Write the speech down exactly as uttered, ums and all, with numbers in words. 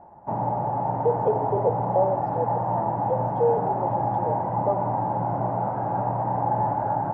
Its exhibits illustrate the town's history and the history of Soma.